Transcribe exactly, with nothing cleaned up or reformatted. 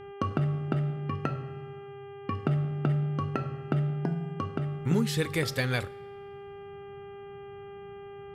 Muy cerca está en la